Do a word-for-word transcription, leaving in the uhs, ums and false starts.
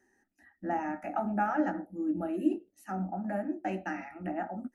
là cái ông đó là một người Mỹ, xong ông đến Tây Tạng để ông